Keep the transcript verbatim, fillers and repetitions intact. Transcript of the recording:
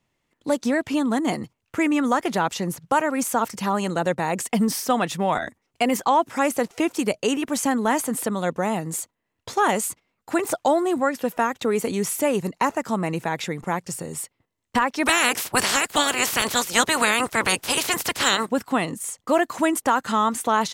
Like European linen, premium luggage options, buttery soft Italian leather bags, and so much more. And is all priced at fifty to eighty percent less than similar brands. Plus, Quince only works with factories that use safe and ethical manufacturing practices. Pack your bags with high-quality essentials you'll be wearing for vacations to come with Quince. Go to quince.com slash